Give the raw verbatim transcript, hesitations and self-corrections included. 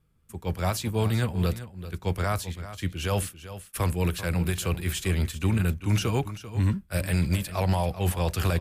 voor coöperatiewoningen, omdat de coöperaties in principe zelf verantwoordelijk zijn om dit soort investeringen te doen. En dat doen ze ook. Mm-hmm. Uh, en niet allemaal overal tegelijk